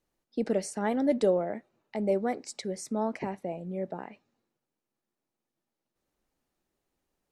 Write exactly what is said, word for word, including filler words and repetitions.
He put a sign on the door, and they went to a small cafe nearby.